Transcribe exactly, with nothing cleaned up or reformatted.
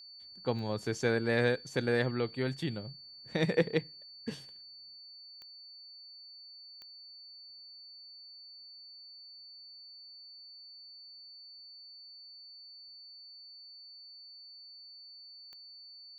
Como se, se le, se le desbloqueó el chino.